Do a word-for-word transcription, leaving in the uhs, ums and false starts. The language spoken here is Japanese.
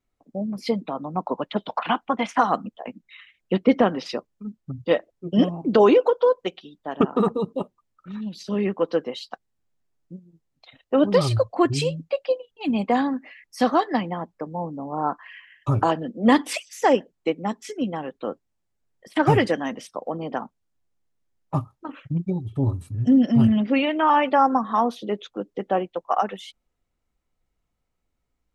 ホームセンターの中がちょっと空っぽでさ、みたいに言ってたんですよ。で、んどういうことって聞いたら、うん、そういうことでした。うん、で私が個人的に、ね、値段下がんないなと思うのは、はい、あの、夏野菜って夏になると下がるじゃないですか、はい、お値段。あ、まあ、そうなんですね。うんうん、はい、冬の間はまあハウスで作ってたりとかあるし、